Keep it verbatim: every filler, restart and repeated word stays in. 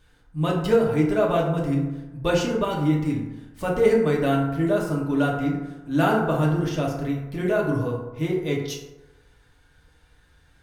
मध्य हैदराबादमधील बशीरबाग येथील फतेह मैदान क्रीडा संकुलातील लाल बहादूर शास्त्री क्रीडागृह हे एच.